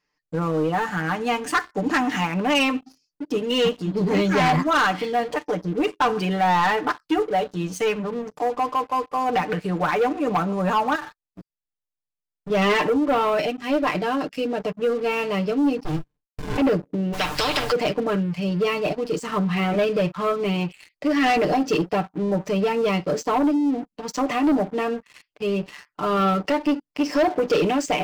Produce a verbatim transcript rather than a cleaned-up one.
Rồi á hả, nhan sắc cũng thăng hạng nữa em. Chị nghe chị thấy ham quá à, cho nên chắc là chị quyết tâm chị là bắt trước để chị xem cũng có có có có có đạt được hiệu quả giống như mọi người không á. Dạ đúng rồi, em thấy vậy đó. Khi mà tập yoga là giống như chị thấy được độc tố trong cơ thể của mình thì da dẻ của chị sẽ hồng hào lên, đẹp hơn nè. Thứ hai nữa, chị tập một thời gian dài cỡ sáu đến sáu tháng đến một năm thì uh, các cái cái khớp của chị nó sẽ